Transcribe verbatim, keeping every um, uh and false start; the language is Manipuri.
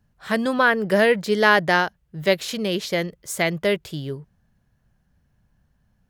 ꯍꯅꯨꯃꯥꯟꯒꯔ ꯖꯤꯂꯥꯗ ꯚꯦꯛꯁꯤꯅꯦꯁꯟ ꯁꯦꯟꯇꯔ ꯊꯤꯌꯨ꯫